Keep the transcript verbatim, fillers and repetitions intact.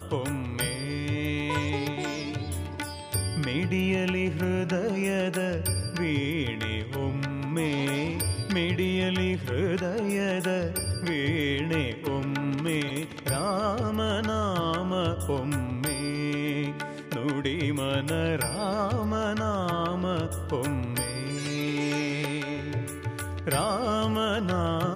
ಒಮ್ಮೆ ಮಿಡಿಯಲಿ ಹೃದಯದ ವೀಣೆ ಒಮ್ಮೆ ಮಿಡಿಯಲಿ ಹೃದಯದ ವೀಣೆ ಒಮ್ಮೆ ರಾಮನಾಮ ಒಮ್ಮೆ ನುಡಿ ಮನ ರಾಮನಾಮ ಒಮ್ಮೆ ರಾಮನಾಮ